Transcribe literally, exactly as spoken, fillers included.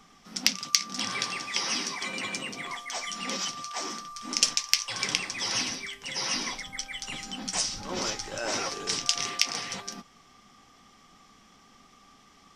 Oh my god, dude.